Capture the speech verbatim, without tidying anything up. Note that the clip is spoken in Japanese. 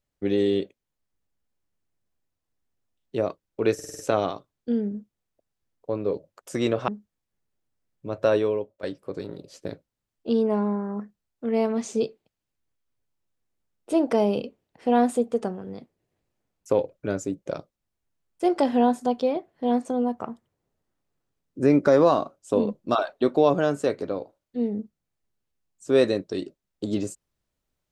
ぶり。いや、俺さ、うん。今度、次の春、またヨーロッパ行くことにしてん。いいなぁ。羨ましい。前回、フランス行ってたもんね。そう、フランス行った。前回フランスだけフランスの中前回は、うん。そう、まあ旅行はフランスやけど、うん。スウェーデンとイイギリス